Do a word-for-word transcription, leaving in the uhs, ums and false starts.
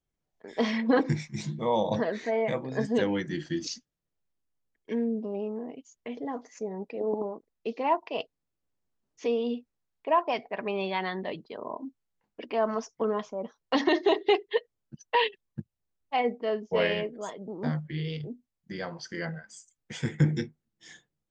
No, la Pero, pusiste muy difícil. mm, bueno, es, es la opción que hubo. Y creo que sí, creo que terminé ganando yo, porque vamos uno a cero. Entonces, Bueno, bueno, está bien. Digamos que ganas.